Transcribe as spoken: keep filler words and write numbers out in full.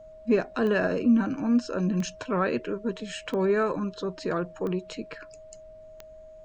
Wir alle erinnern uns an den Streit über die Steuer- und Sozialpolitik.